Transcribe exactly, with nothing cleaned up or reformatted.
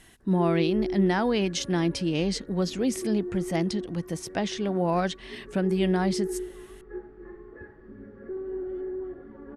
Maureen, now aged ninety-eight, was recently presented with a special award from the United States